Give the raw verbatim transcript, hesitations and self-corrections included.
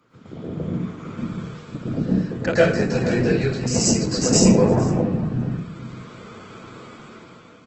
Как это придает визиту спасибо вам.